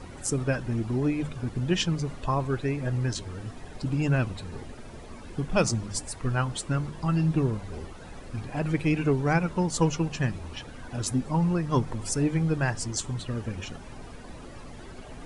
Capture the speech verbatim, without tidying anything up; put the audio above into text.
so that they believed the conditions of poverty and misery to be inevitable. The pessimists pronounced them unendurable, and advocated a radical social change as the only hope of saving the masses from starvation.